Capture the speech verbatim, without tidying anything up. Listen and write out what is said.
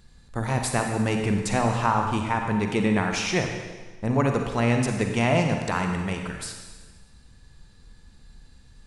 Perhaps that will make him tell how he happened to get in our ship, and what are the plans of the gang of diamond makers.